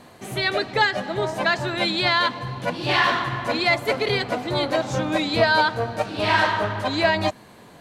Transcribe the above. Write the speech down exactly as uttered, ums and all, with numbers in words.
Всем и каждому скажу я, я, я секретов не держу я, я, я не